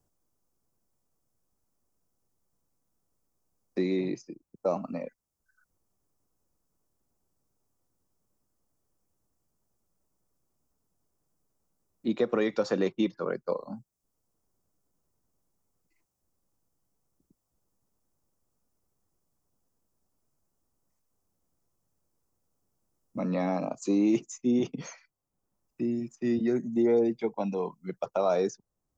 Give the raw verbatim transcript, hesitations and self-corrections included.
Sí, sí, de todas maneras. ¿Y qué proyectos elegir sobre todo? Mañana, sí, sí, sí, sí, yo, yo he dicho cuando me pasaba eso.